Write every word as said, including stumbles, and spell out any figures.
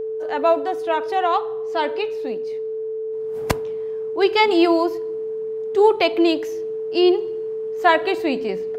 about the structure of circuit switch. We can use two techniques in circuit switches.